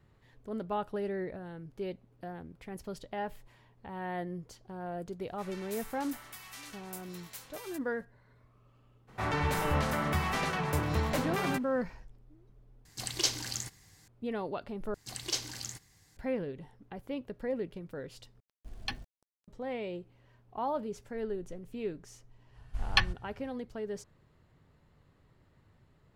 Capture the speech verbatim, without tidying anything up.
The one that Bach later um, did um, transpose to F and uh, did the Ave Maria from. Um, don't remember. I don't remember, you know, what came first. Prelude. I think the prelude came first. Play all of these preludes and fugues. Um, I can only play this